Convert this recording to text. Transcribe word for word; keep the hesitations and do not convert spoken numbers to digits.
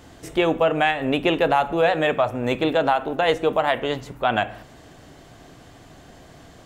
इसके ऊपर मैं निकल का धातु है, मेरे पास निकल का धातु था, इसके ऊपर हाइड्रोजन चिपकाना है।